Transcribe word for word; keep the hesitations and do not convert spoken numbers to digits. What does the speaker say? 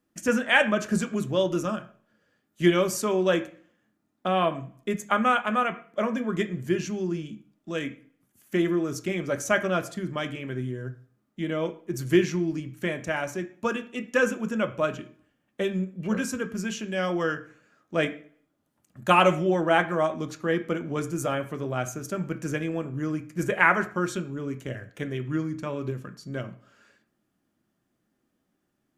It doesn't add much because it was well designed. You know, so like, um, it's I'm not I'm not a I don't think we're getting visually like favorless games. Like Psychonauts two is my game of the year. You know, it's visually fantastic, but it, it does it within a budget. And we're sure. just in a position now where like God of War Ragnarok looks great, but it was designed for the last system. But does anyone really, does the average person really care? Can they really tell a difference? No.